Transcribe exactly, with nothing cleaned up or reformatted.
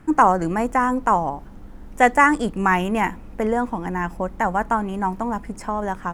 ต่อหรือไม่จ้างต่อจะจ้างอีกไหมเนี่ยเป็นเรื่องของอนาคตแต่ว่าตอนนี้น้องต้องรับผิดชอบแล้วค่ะ